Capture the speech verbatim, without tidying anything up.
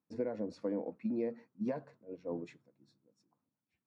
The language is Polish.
wyrażam swoją opinię, jak należałoby się w takiej sytuacji zachować.